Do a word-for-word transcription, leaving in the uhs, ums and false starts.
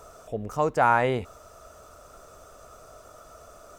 ผมเข้าใจ